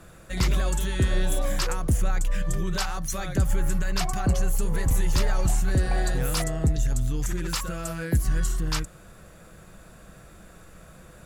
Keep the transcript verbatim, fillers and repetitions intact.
Geklaut ist, Abfuck, Bruder Abfuck, dafür sind deine Punches so witzig wie Auschwitz. Ja Mann, ich hab so viele Styles, Hashtag